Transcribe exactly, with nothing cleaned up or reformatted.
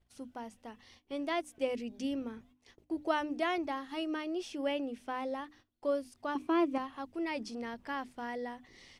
superstar, and that's the Redeemer. Kukua mdanda haimaanishi we ni fala, cause kwa Father hakuna jina kaa fala.